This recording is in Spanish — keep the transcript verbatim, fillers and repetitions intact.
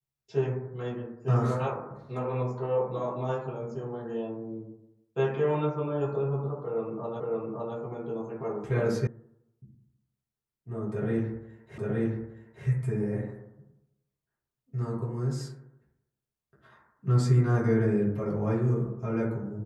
Sí, maybe, sí, la Ah, verdad, no conozco, no no diferencio muy bien. Sé que una es una y otra es otra, pero honestamente no sé cuál es claro, cuál. sí. No, terrible, terrible. Este, no, ¿cómo es? No, sí, nada que ver. El paraguayo habla como